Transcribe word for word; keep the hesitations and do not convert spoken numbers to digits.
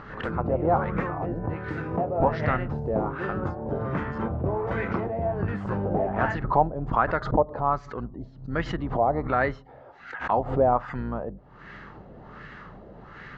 Vorstand der Hans. Herzlich willkommen im Freitagspodcast und ich möchte die Frage gleich aufwerfen,